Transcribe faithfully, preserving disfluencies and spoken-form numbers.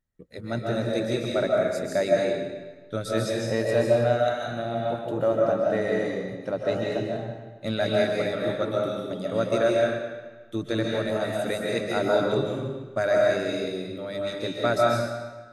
es mantenerte quieto para que se caiga. Entonces, esa es una, una postura bastante estratégica en la que, por ejemplo, cuando tu compañero va a tirar, tú te le pones al frente al otro para que no evite el pase.